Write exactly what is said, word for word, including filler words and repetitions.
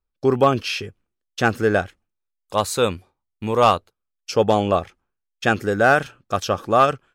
Qurban kişi, kəndlilər. Qasım, Murad, çobanlar, kəndlilər, qaçaqlar,